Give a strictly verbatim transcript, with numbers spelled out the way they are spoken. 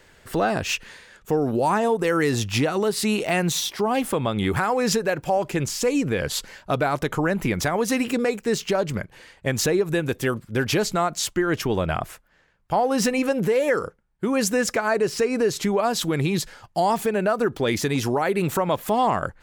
flesh. For while there is jealousy and strife among you. How is it that Paul can say this about the Corinthians? How is it he can make this judgment and say of them that they're they're just not spiritual enough? Paul isn't even there. Who is this guy to say this to us when he's off in another place and he's writing from afar?